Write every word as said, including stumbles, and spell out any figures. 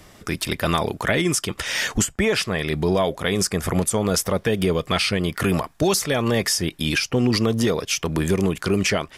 и телеканалы украинские. Успешная ли была украинская информационная стратегия в отношении Крыма после аннексии и что нужно делать, чтобы вернуть крымчан?